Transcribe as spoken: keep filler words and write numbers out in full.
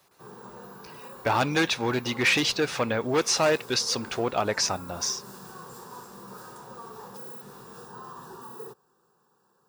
Behandelt wurde die Geschichte von der Urzeit bis zum Tod Alexanders.